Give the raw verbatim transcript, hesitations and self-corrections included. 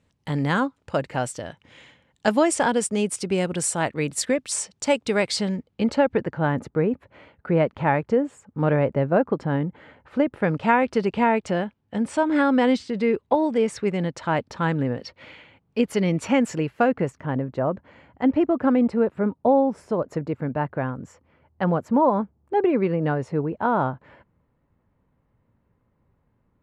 And now, Podcaster. A voice artist needs to be able to sight-read scripts, take direction, interpret the client's brief, create characters, moderate their vocal tone, flip from character to character, and somehow manage to do all this within a tight time limit. It's an intensely focused kind of job, and people come into it from all sorts of different backgrounds. And what's more, nobody really knows who we are.